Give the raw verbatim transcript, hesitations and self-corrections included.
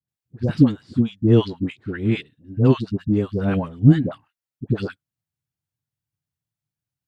That's when the sweet deals will be created, and those are the deals that I want to lend on, because